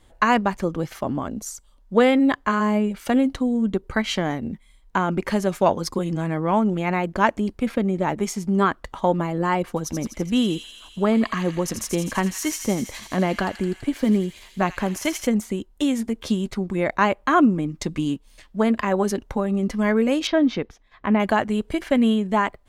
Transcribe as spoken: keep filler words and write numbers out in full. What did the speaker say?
I battled with for months. When I fell into depression um, because of what was going on around me, and I got the epiphany that this is not how my life was meant to be, when I wasn't staying consistent, and I got the epiphany that consistency is the key to where I am meant to be, when I wasn't pouring into my relationships, and I got the epiphany that